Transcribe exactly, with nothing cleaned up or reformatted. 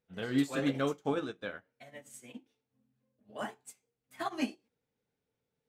There There's used to be no toilet there. And a sink? What? Tell me.